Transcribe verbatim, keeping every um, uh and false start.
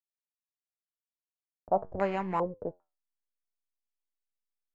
Как твоя мамка?